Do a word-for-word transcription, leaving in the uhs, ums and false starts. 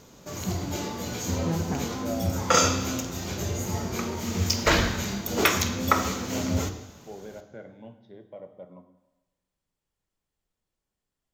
Poder hacer noche para pernoctar.